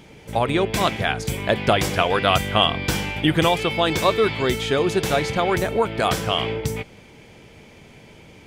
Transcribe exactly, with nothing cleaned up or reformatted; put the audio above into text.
audio podcast at dice tower dot com. You can also find other great shows at dice tower network dot com.